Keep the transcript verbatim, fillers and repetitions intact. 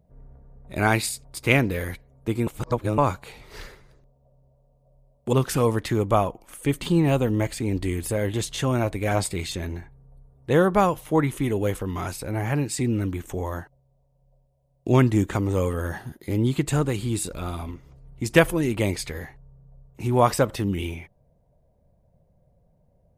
And I stand there thinking, fuck. Looks over to about fifteen other Mexican dudes that are just chilling at the gas station. They were about forty feet away from us, and I hadn't seen them before. One dude comes over, and you could tell that he's um he's definitely a gangster. He walks up to me.